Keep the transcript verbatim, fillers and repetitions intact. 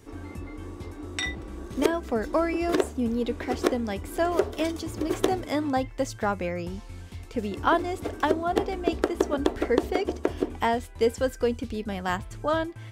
Now for Oreos, you need to crush them like so and just mix them in like the strawberry. To be honest, I wanted to make this one perfect as this was going to be my last one,